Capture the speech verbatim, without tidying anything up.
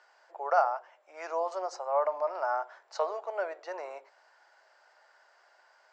కూడా ఈ రోజున చదవడం వలన చదువుకున్న విద్యని